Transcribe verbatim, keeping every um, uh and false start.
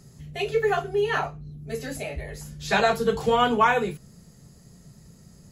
Thank you for helping me out, Mister Sanders. Shout out to Daquan Wiley.